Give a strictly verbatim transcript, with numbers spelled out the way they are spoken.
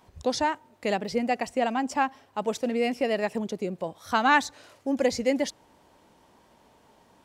cosa que la presidenta de Castilla-La Mancha ha puesto en evidencia desde hace mucho tiempo. Jamás un presidente